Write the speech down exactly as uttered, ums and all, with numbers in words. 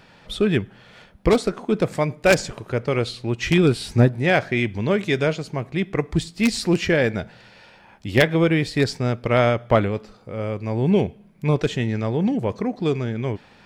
Обсудим просто какую-то фантастику, которая случилась на днях, и многие даже смогли пропустить случайно. Я говорю, естественно, про полет э, на Луну. Ну, точнее, не на Луну, вокруг Луны. Ну,